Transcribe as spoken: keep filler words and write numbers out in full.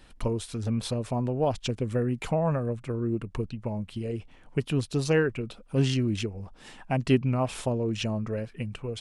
posted himself on the watch at the very corner of the Rue de Petit-Banquier, which was deserted, as usual, and did not follow Jondrette into it.